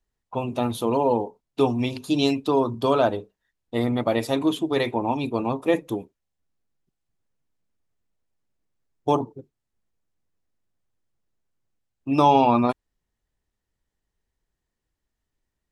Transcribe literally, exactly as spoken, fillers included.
con tan solo dos mil quinientos dólares. Eh, me parece algo súper económico, ¿no crees tú? Por, no, no.